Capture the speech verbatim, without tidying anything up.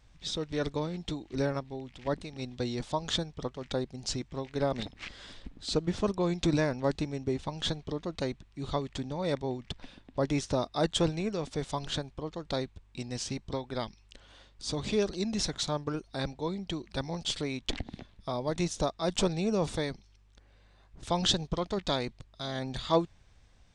So we are going to learn about what you mean by a function prototype in C programming. So before going to learn what you mean by function prototype, you have to know about what is the actual need of a function prototype in a C program. So here in this example, I am going to demonstrate uh, what is the actual need of a function prototype and how